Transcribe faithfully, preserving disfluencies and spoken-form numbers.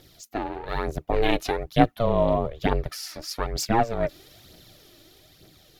Заполняйте анкету, Яндекс с вами связывает.